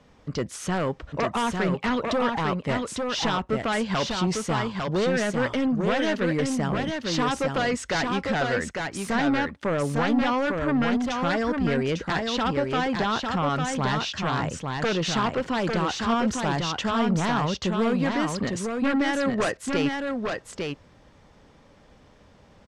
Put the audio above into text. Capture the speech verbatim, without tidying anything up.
soap or offering outdoor outfits. Shopify helps you sell wherever and whatever you're selling. Shopify's got you covered. Sign up for a one dollar per month trial period at shopify.com slash try. Go to shopify.com slash try now to grow your business, no matter what state.